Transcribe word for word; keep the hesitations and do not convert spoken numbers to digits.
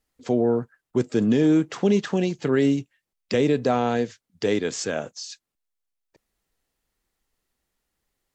for with the new twenty twenty-three DataDive datasets.